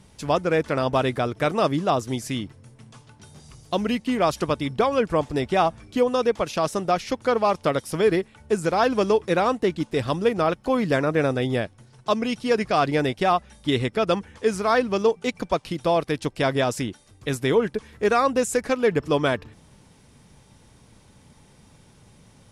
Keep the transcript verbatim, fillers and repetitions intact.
'ਚ ਵੱਧ ਰਹੇ ਤਣਾਅ ਬਾਰੇ ਗੱਲ ਕਰਨਾ ਵੀ ਲਾਜ਼ਮੀ ਸੀ। ਅਮਰੀਕੀ ਰਾਸ਼ਟਰਪਤੀ ਡੋਨਲਡ ਟਰੰਪ ਨੇ ਕਿਹਾ ਕਿ ਉਹਨਾਂ ਦੇ ਪ੍ਰਸ਼ਾਸਨ ਦਾ ਸ਼ੁੱਕਰਵਾਰ ਤੜਕ ਸਵੇਰੇ ਇਜ਼ਰਾਈਲ ਵੱਲੋਂ ਈਰਾਨ ਤੇ ਕੀਤੇ ਹਮਲੇ ਨਾਲ ਕੋਈ ਲੈਣਾ ਦੇਣਾ ਨਹੀਂ ਹੈ। ਅਮਰੀਕੀ ਅਧਿਕਾਰੀਆਂ ਨੇ ਕਿਹਾ ਕਿ ਇਹ ਕਦਮ ਇਜ਼ਰਾਈਲ ਵੱਲੋਂ ਇੱਕ ਪੱਖੀ ਤੌਰ ਤੇ ਚੁੱਕਿਆ ਗਿਆ ਸੀ। ਇਸ ਦੇ ਉਲਟ ਈਰਾਨ ਦੇ ਸਿਖਰਲੇ ਡਿਪਲੋਮੈਟ